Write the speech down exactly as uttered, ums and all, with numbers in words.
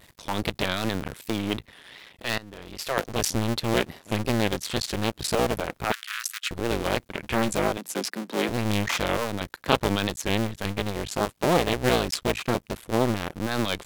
clunk it down in their feed, and uh, you start listening to it, thinking that it's just an episode of that podcast that you really like, but it turns out it's this completely new show, and like a couple minutes in, you're thinking to yourself, boy, they really switched up the format, and then like